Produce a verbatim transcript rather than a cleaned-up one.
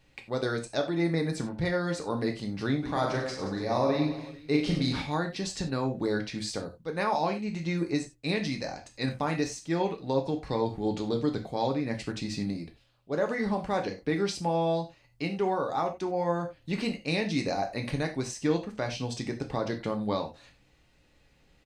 Whether it's everyday maintenance and repairs or making dream projects a reality, it can be hard just to know where to start. But now all you need to do is Angie that and find a skilled local pro who will deliver the quality and expertise you need. Whatever your home project, big or small, indoor or outdoor, you can Angie that and connect with skilled professionals to get the project done well.